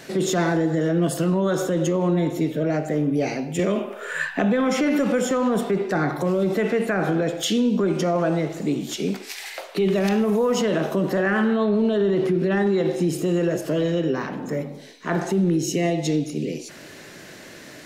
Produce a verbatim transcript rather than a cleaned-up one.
speciale della nostra nuova stagione intitolata In Viaggio. Abbiamo scelto perciò uno spettacolo interpretato da cinque giovani attrici che daranno voce e racconteranno una delle più grandi artiste della storia dell'arte, Artemisia Gentileschi.